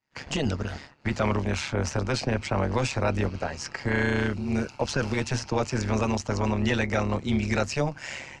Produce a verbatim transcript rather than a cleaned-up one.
Dzień dobry. Witam również serdecznie. Przemek Woś, Radio Gdańsk. Obserwujecie sytuację związaną z tak zwaną nielegalną imigracją.